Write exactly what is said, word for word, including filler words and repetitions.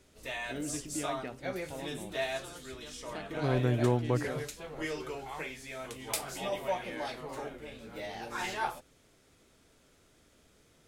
Önümüzdeki bir ay yatması falan oldu. Aynen yoğun bak.